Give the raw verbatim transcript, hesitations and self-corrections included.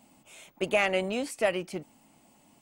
began a new study to